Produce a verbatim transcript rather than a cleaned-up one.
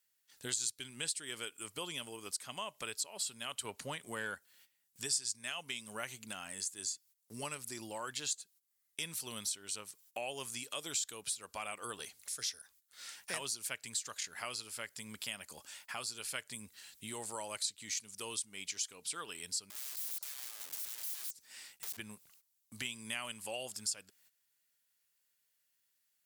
there's this been mystery of it, of building envelope that's come up, but it's also now to a point where this is now being recognized as one of the largest influencers of all of the other scopes that are bought out early. For sure. How and, is it affecting structure? How is it affecting mechanical? How is it affecting the overall execution of those major scopes early? And so it's been being now involved inside the